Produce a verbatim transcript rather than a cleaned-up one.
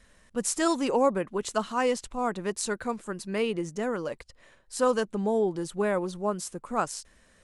But still the orbit which the highest part of its circumference made is derelict, so that the mould is where was once the crust.